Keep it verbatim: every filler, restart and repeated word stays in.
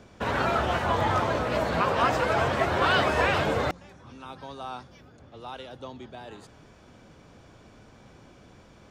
I'm not gonna lie, a lot of y'all don't be baddies.